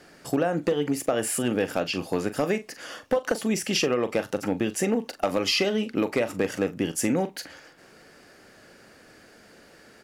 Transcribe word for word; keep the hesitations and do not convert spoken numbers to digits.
חולן פרק מספר עשרים ואחת של חוזק חבית, פודקאסט וויסקי שלא לוקח את עצמו ברצינות, אבל שרי לוקח בהחלט ברצינות.